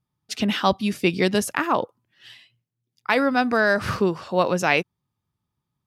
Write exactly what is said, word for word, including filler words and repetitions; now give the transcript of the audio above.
can help you figure this out. I remember, whew, what was I?